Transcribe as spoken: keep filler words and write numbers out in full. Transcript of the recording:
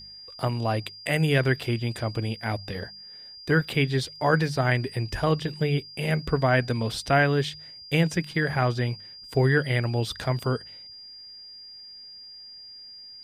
unlike any other caging company out there. Their cages are designed intelligently and provide the most stylish and secure housing for your animal's comfort